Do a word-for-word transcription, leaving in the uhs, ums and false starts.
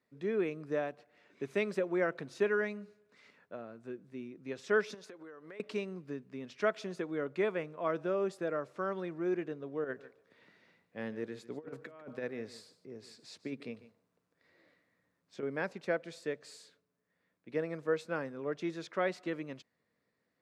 doing that the things that we are considering, uh, the, the, the assertions that we are making, the, the instructions that we are giving are those that are firmly rooted in the Word. And it is the Word of God that is, is speaking. So in Matthew chapter six, beginning in verse nine, the Lord Jesus Christ giving instructions.